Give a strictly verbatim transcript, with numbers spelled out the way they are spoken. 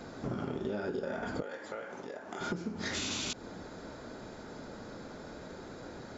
Uh, yeah, yeah, correct, correct, yeah.